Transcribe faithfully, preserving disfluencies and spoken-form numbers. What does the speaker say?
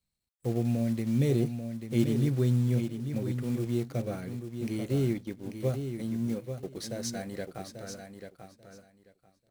Obumonde mmere erimibwa ennyo mu bitundu by'e Kabale ng'era eyo gye buva ennyo okusaasaanira Kampala.